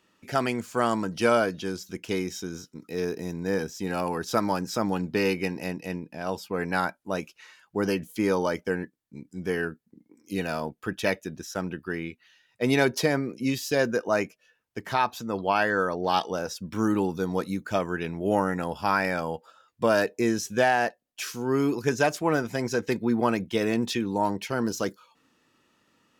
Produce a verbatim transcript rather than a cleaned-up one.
coming from a judge, as the case is in this, you know, or someone, someone big and, and, and elsewhere, not like where they'd feel like they're, they're, you know, protected to some degree. And, you know, Tim, you said that like the cops in The Wire are a lot less brutal than what you covered in Warren, Ohio. But is that true? Because that's one of the things I think we want to get into long term is like,